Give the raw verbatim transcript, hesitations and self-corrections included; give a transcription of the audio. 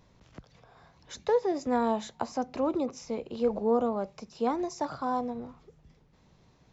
что ты знаешь о сотруднице егорова татьяна саханова